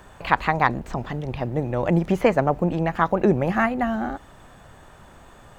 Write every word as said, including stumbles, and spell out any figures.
ค่ะทางการ สองพันหนึ่ง แถมหนึ่งเนอะอันนี้พิเศษสำหรับคุณอิงนะคะคนอื่นไม่ให้นะ